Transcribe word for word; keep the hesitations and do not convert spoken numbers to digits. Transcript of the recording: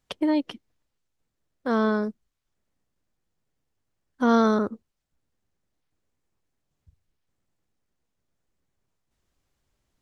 けないけど。ああ、ああ、